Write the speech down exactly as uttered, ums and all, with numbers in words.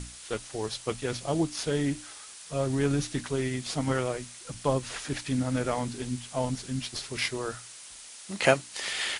that force. But yes, I would say uh, realistically somewhere like above fifteen hundred ounce, inch, ounce inches for sure. Okay.